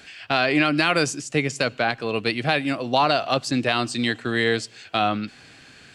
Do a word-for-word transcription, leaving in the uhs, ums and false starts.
Uh, you know, now to take a step back a little bit, you've had, you know, a lot of ups and downs in your careers. Um,